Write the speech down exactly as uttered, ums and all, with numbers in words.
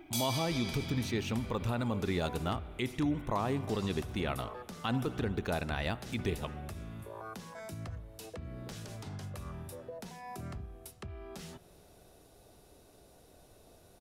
മഹായുദ്ധത്തിനു ശേഷം പ്രധാനമന്ത്രിയാകുന്ന ഏറ്റവും പ്രായം കുറഞ്ഞ വ്യക്തിയാണ് അൻപത്തിരണ്ടുകാരനായ ഇദ്ദേഹം.